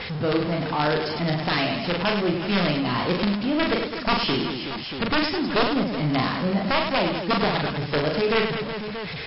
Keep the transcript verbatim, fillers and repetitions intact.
both an art and a science. You're probably feeling that. It can feel a bit squishy, but there's some goodness in that. And that's why it's good to have a facilitator.